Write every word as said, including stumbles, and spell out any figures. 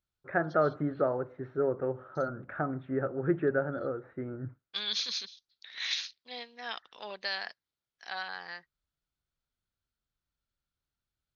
看到鸡爪，我其实我都很抗拒，我会觉得很恶心。嗯，那那我的呃